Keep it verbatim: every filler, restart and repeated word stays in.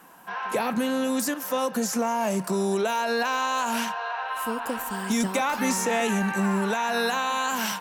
Got me losing focus like ooh la la. You got me saying ooh la la.